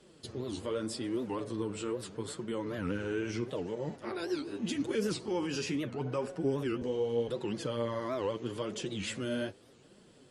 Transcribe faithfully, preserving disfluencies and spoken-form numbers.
Zespół z Walencji był bardzo dobrze usposobiony rzutowo, ale dziękuję zespołowi, że się nie poddał w połowie, bo do końca walczyliśmy.